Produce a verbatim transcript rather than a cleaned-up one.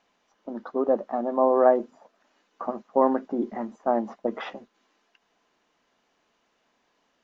included animal rights, conformity and science fiction.